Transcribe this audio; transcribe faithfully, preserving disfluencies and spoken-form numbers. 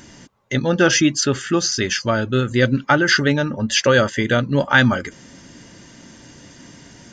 Im Unterschied zur Flussseeschwalbe werden alle Schwingen und Steuerfedern nur einmal gewechselt.